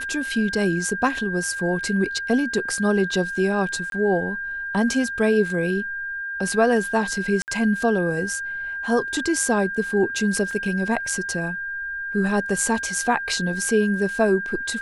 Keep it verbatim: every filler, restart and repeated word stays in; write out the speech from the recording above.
After a few days a battle was fought in which Eliduc's knowledge of the art of war, and his bravery, as well as that of his ten followers, helped to decide the fortunes of the King of Exeter, who had the satisfaction of seeing the foe put to